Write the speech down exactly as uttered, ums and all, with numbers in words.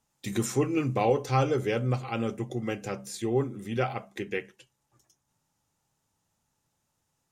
Die gefundenen Bauteile werden nach einer Dokumentation wieder abgedeckt.